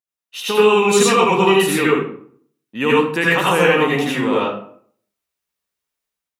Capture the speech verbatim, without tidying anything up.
人を蝕むことに強い。よって笠谷の研究は